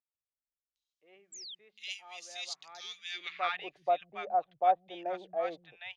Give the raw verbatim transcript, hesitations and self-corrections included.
एहि विशिष्ट आ व्यावहारिक शिल्पक उत्पत्ति स्पष्ट नहि अछि।